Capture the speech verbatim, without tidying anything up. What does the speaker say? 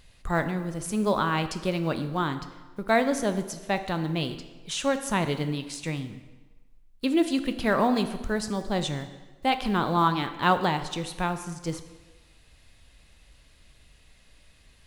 Partner with a single eye to getting what you want, regardless of its effect on the mate, is short-sighted in the extreme. Even if you could care only for personal pleasure, that cannot long outlast your spouse's dis-